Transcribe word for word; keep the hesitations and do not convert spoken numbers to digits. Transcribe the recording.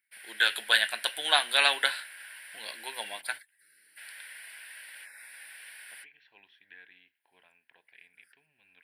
Udah kebanyakan tepung lah, enggak lah udah. Enggak, gue gak makan. Tapi solusi dari kurang protein itu menurut